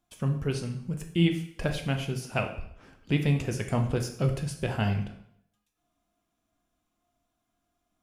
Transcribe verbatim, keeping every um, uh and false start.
from prison with Eve Teschmacher's help, leaving his accomplice Otis behind.